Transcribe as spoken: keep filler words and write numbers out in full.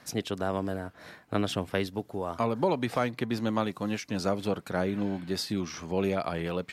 niečo dávame na, na našom Facebooku. A... Ale bolo by fajn, keby sme mali konečne za vzor krajinu, kde si už volia aj lepšie